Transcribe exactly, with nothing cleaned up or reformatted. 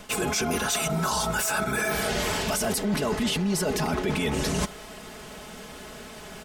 Ich wünsche mir das enorme Vermögen, was als unglaublich mieser Tag beginnt.